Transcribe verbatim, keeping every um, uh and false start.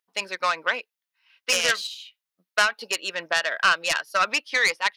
things are going great. Things Ish. are about to get even better. Um, yeah, so I'd be curious. Actually,